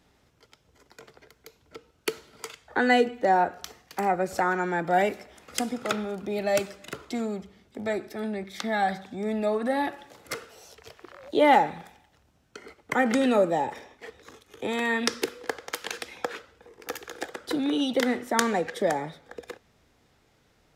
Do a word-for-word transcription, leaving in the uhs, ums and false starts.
I like that I have a sound on my bike. Some people would be like, dude, your bike sounds like trash. You know that? Yeah, I do know that. And to me, it doesn't sound like trash.